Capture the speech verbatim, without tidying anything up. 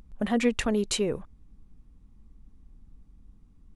one hundred twenty-two,